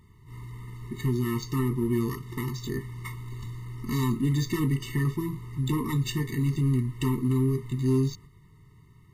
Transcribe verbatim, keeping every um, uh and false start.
because I spun up a wheel a lot faster. Um, you just gotta be careful. Don't uncheck anything you don't know what it is.